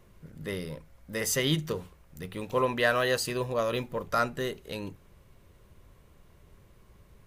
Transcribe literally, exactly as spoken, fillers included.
de, de ese hito, de que un colombiano haya sido un jugador importante en